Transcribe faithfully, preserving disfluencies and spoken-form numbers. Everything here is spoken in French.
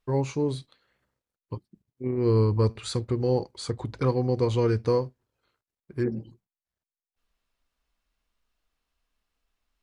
grand-chose. Parce que, euh, bah, tout simplement, ça coûte énormément d'argent à l'État. Et